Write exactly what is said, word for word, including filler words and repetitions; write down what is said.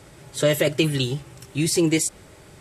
So effectively, using this